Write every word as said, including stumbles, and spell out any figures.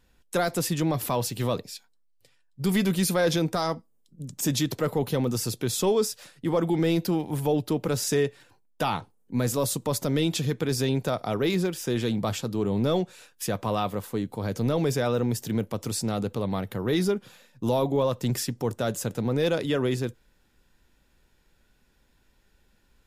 trata-se de uma falsa equivalência. Duvido que isso vai adiantar ser dito pra qualquer uma dessas pessoas, e o argumento voltou pra ser, tá, mas ela supostamente representa a Razer, seja embaixadora ou não, se a palavra foi correta ou não, mas ela era uma streamer patrocinada pela marca Razer, logo ela tem que se portar de certa maneira, e a Razer